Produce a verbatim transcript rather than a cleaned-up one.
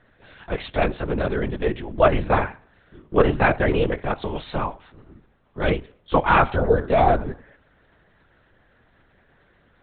expense of another individual. What is that? What is that dynamic? That's all self, right? So after we're done